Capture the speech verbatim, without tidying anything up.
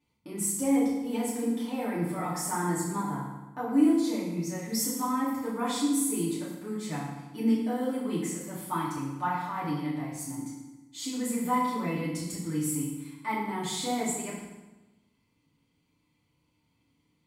Instead, he has been caring for Oksana's mother, a wheelchair user who survived the Russian siege of Bucha in the early weeks of the fighting by hiding in a basement. She was evacuated to Tbilisi and now shares the